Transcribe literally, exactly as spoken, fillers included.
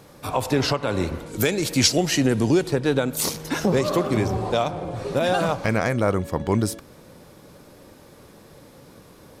auf den Schotter legen. Wenn ich die Stromschiene berührt hätte, dann wäre ich tot gewesen. Ja. Ja, ja, ja. Eine Einladung vom Bundes